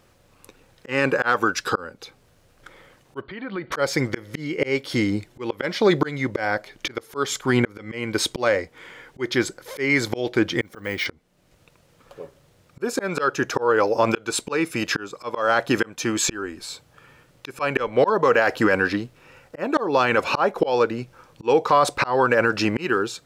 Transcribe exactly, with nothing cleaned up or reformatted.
and average current. Repeatedly pressing the V A key will eventually bring you back to the first screen of the main display, which is phase voltage information. This ends our tutorial on the display features of our AccuVim two series. To find out more about AccuEnergy and our line of high-quality, low-cost power and energy meters,